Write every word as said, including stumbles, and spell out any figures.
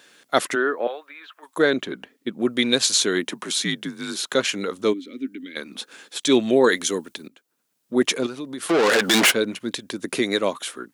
After all these were granted, it would be necessary to proceed to the discussion of those other demands, still more exorbitant, which a little before had been transmitted to the king at Oxford.